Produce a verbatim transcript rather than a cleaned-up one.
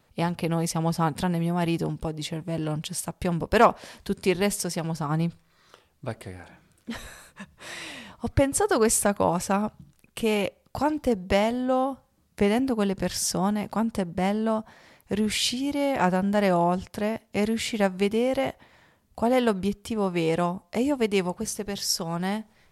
e anche noi siamo sani, tranne mio marito un po' di cervello non ci sta piombo, però tutto il resto siamo sani. Vai a cagare. Ho pensato questa cosa, che quanto è bello, vedendo quelle persone, quanto è bello riuscire ad andare oltre e riuscire a vedere qual è l'obiettivo vero. E io vedevo queste persone